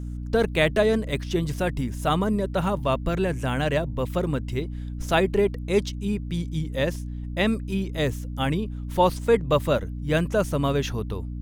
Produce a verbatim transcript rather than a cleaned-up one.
तर कॅटायन एक्सचेंजसाठी सामान्यतः वापरल्या जाणार्या बफरमध्ये सायट्रेट एचइपीइएस, एमइएस आणि फॉस्फेट बफर यांचा समावेश होतो.